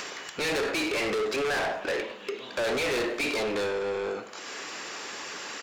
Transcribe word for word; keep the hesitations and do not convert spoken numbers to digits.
near the pig and the thing lah, like uh, near the pig and the